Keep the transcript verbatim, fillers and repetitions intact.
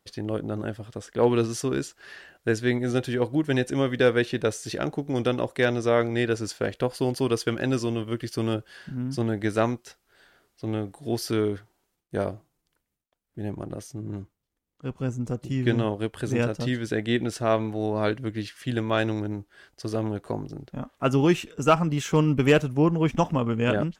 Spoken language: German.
ich den Leuten dann einfach das glaube, dass es so ist. Deswegen ist es natürlich auch gut, wenn jetzt immer wieder welche das sich angucken und dann auch gerne sagen, nee, das ist vielleicht doch so und so, dass wir am Ende so eine wirklich so eine mhm. so eine Gesamt, so eine große, ja, wie nennt man das? Ein repräsentative genau, repräsentatives Ergebnis haben, wo halt wirklich viele Meinungen zusammengekommen sind. Ja, also ruhig Sachen, die schon bewertet wurden, ruhig nochmal bewerten. Ja.